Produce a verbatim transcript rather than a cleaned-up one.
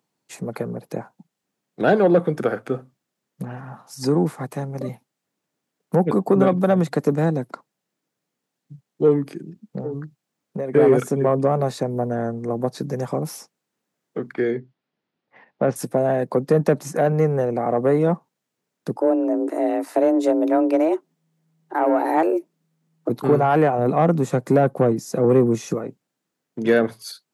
في مكان مرتاح. مع اني والله كنت بحبها. آه، الظروف هتعمل ايه؟ ممكن يكون ربنا مش كاتبها لك. ممكن. ممكن. نرجع خير، بس خير. لموضوعنا عشان ما نلخبطش الدنيا خالص. اوكي. بس فانا كنت انت بتسألني ان العربية تكون آه، فرنج مليون جنيه او اقل، وتكون مم. عالية على الارض وشكلها كويس او روش شوية. جامد.